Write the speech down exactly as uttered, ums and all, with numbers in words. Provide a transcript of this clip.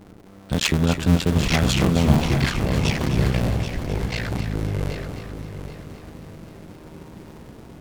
that she leapt into the master's arms.